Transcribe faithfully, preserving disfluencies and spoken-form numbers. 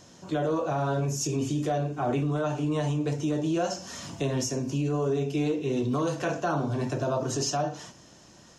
Claro, uh, significan abrir nuevas líneas investigativas en el sentido de que eh, no descartamos en esta etapa procesal